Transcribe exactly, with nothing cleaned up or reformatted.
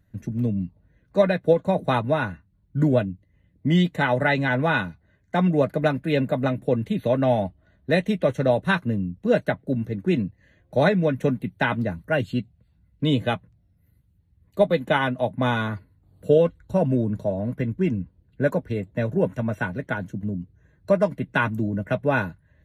ชุมนุมก็ได้โพสต์ข้อความว่าด่วนมีข่าวรายงานว่าตำรวจกำลังเตรียมกำลังพลที่สน.และที่ตชด.ภาคหนึ่งเพื่อจับกุมเพนกวินขอให้มวลชนติดตามอย่างใกล้ชิดนี่ครับก็เป็นการออกมาโพสต์ข้อมูลของเพนกวินแล้วก็เพจแนวร่วมธรรมศาสตร์และการชุมนุมก็ต้องติดตามดูนะครับว่า